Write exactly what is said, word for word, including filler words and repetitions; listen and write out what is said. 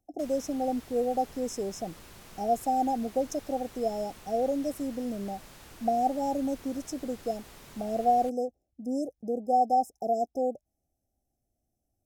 പ്രദേശങ്ങളും കീഴടക്കിയ ശേഷം അവസാന മുഗൾ ചക്രവർത്തിയായ ഔറംഗസീബിൽ നിന്ന് മാർവാറിനെ തിരിച്ചു പിടിക്കാൻ മാർവാറിലെ വീർ ദുർഗാദാസ് റാത്തോഡ്